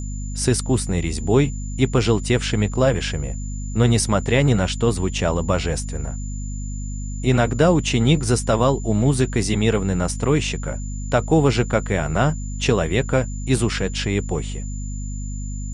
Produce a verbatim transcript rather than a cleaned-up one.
с искусной резьбой и пожелтевшими клавишами, но несмотря ни на что звучало божественно. Иногда ученик заставал у Музы Казимировны настройщика, такого же, как и она, человека из ушедшей эпохи.